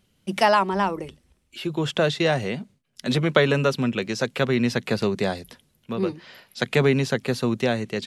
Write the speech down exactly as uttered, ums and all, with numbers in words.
ऐकायला आम्हाला आवडेल. ही गोष्ट अशी आहे, म्हणजे मी पहिल्यांदाच म्हटलं की सख्या बहिणी सख्या सवती आहेत. बरोबर, सख्या बहिणी सख्या सवती आहेत